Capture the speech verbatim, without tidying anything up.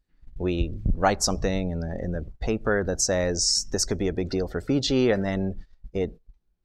we write something in the in the paper that says this could be a big deal for Fiji, and then it